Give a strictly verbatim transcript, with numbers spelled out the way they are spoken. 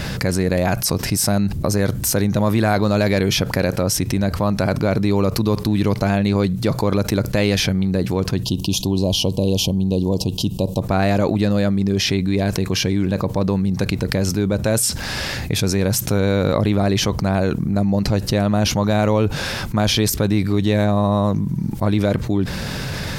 kezére játszott, hiszen azért szerintem a világon a legerősebb kerete a Citynek van, tehát Guardiola tudott úgy rotálni, hogy gyakorlatilag teljesen mindegy volt, hogy kit kis túlzással, teljesen mindegy volt, hogy kit tett a pályára, ugyanolyan minőségű játékosai ülnek a padon, mint akit a kezdőbe tesz, és azért ezt a riválisoknál nem mondhatja el más magáról. Másrészt pedig ugye a, a Liverpool